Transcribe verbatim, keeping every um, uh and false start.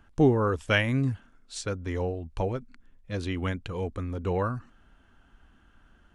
"Poor thing," said the old poet, as he went to open the door.